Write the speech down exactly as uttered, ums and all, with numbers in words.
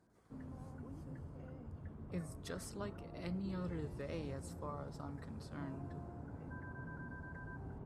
It's just like any other day as far as I'm concerned.